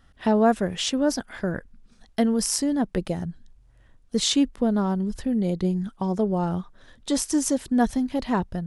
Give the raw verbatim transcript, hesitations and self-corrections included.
However, she wasn't hurt, and was soon up again. The sheep went on with her knitting all the while, just as if nothing had happened.